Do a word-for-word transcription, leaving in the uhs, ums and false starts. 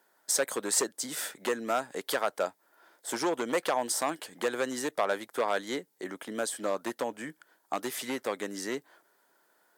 Sacre de Sétif, Guelma et Kherrata. Ce jour de mai quarante-cinq, galvanisé par la victoire alliée et le climat soudain détendu, un défilé est organisé